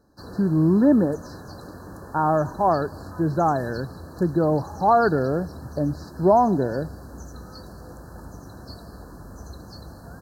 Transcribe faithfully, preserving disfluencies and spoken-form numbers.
to limit our heart's desire to go harder and stronger